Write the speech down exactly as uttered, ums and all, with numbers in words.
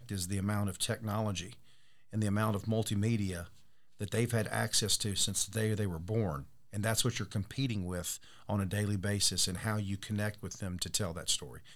is the amount of technology and the amount of multimedia that they've had access to since the day they were born. And that's what you're competing with on a daily basis and how you connect with them to tell that story.